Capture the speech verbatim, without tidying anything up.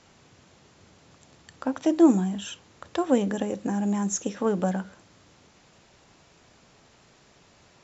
как ты думаешь кто выиграет на армянских выборах